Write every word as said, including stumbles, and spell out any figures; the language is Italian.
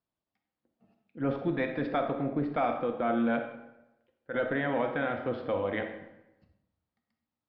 Lo scudetto è stato conquistato dal per la prima volta nella sua storia.